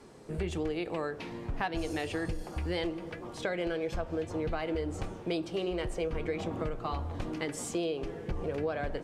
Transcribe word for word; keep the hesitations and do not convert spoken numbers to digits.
visually or having it measured, then start in on your supplements and your vitamins, maintaining that same hydration protocol and seeing, you know, what are the